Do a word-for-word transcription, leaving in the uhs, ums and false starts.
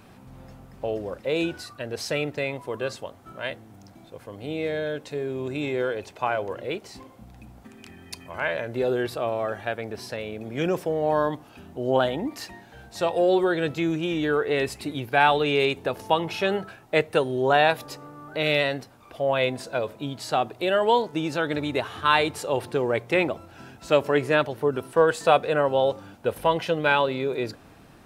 over eight, and the same thing for this one, right? So from here to here, it's pi over eight. All right, and the others are having the same uniform length. So all we're gonna do here is to evaluate the function at the left and points of each subinterval. These are gonna be the heights of the rectangle. So for example, for the first subinterval, the function value is